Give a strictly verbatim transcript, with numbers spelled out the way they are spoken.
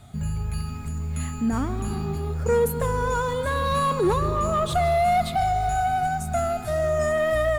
На хрустальном ложе чистоты